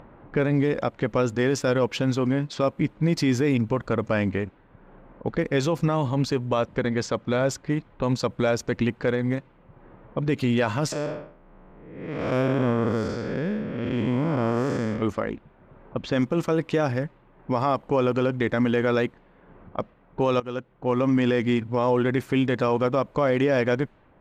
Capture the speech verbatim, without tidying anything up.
करेंगे आपके पास ढेर सारे ऑप्शंस होंगे, सो आप इतनी चीज़ें इंपोर्ट कर पाएंगे। ओके, एज ऑफ नाउ हम सिर्फ बात करेंगे सप्लायर्स की, तो हम सप्लायर्स पे क्लिक करेंगे। अब देखिए यहाँ से फाइल, अब सैम्पल फाइल क्या है, वहाँ आपको अलग अलग डेटा मिलेगा, लाइक आपको अलग अलग कॉलम मिलेगी, वहाँ ऑलरेडी फिल डेटा होगा, तो आपको आइडिया आएगा कि